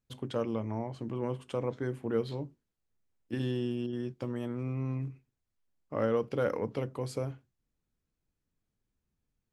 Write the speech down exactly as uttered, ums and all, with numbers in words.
escucharla, ¿no? Siempre es bueno escuchar Rápido y Furioso. Y también, a ver, otra, otra cosa.